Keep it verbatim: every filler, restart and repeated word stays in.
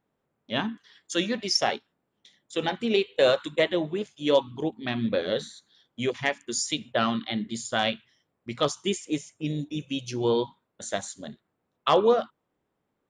Yeah, so you decide. So nanti later, together with your group members, you have to sit down and decide, because this is individual assessment. Our